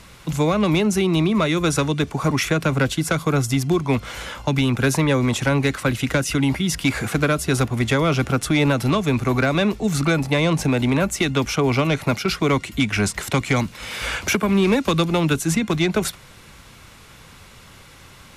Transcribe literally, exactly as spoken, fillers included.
Odwołano między innymi majowe zawody Pucharu Świata w Racicach oraz Duisburgu. Obie imprezy miały mieć rangę kwalifikacji olimpijskich. Federacja zapowiedziała, że pracuje nad nowym programem uwzględniającym eliminację do przełożonych na przyszły rok Igrzysk w Tokio. Przypomnijmy, podobną decyzję podjęto w